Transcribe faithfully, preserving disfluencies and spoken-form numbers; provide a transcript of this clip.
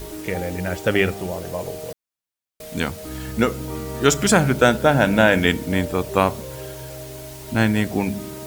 eli näistä virtuaalivaluutoista. Joo. No, jos pysähdytään tähän näin, niin, niin tota, näin niin kuin